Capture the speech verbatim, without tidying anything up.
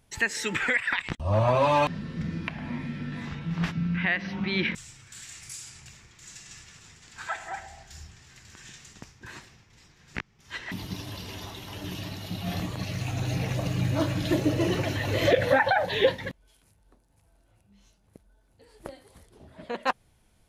That's super high. Oh. S P.